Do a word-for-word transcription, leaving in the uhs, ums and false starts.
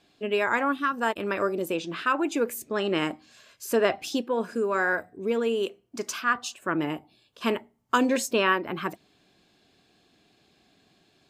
I don't have that in my organization. How would you explain it so that people who are really detached from it can understand and have